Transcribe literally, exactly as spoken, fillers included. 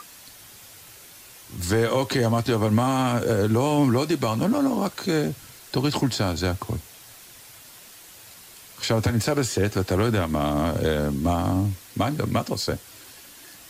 ואוקיי, אמרתי, אבל מה, לא, לא דיברנו, לא, לא, רק תוריד חולצה, זה הכל. עכשיו, אתה נמצא בסט, ואתה לא יודע מה, מה, מה, מה אתה עושה.